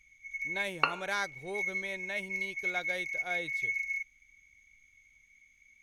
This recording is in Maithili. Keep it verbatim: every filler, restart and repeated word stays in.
नहि हमरा घोघमे नहि नीक लगैत अछि।